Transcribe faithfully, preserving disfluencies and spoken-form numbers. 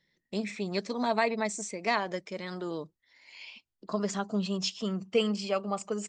Enfim, eu tô numa vibe mais sossegada, querendo conversar com gente que entende de algumas coisas